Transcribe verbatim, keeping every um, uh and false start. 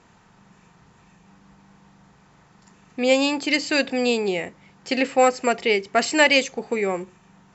меня не интересует мнение телефон смотреть пошли на речку хуем